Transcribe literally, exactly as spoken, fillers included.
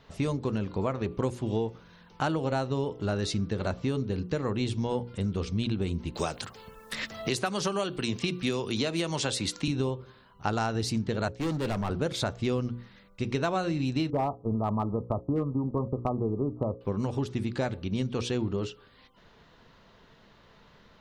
con el cobarde prófugo ha logrado la desintegración del terrorismo en dos mil veinticuatro. Estamos solo al principio y ya habíamos asistido a la desintegración de la malversación, que quedaba dividida en la malversación de un concejal de derechas por no justificar quinientos euros